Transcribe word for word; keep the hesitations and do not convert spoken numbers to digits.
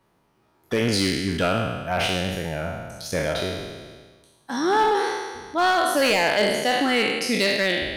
things you, you've done, Ashley, anything uh, stand out to you? Um, well, so yeah, it's definitely two different